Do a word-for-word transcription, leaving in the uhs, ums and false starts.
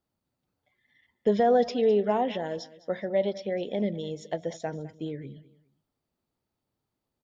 The Vellatiri Rajas were hereditary enemies of the Samu theory.